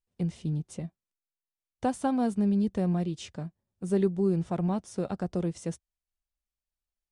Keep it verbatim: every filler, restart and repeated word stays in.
Infinity. Та самая знаменитая Маричка, за любую информацию о которой все